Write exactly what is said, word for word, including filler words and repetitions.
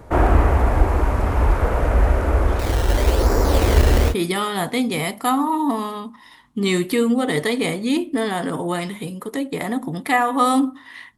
Thì do là tác giả có ờ, nhiều chương quá để tác giả viết nên là độ hoàn thiện của tác giả nó cũng cao hơn.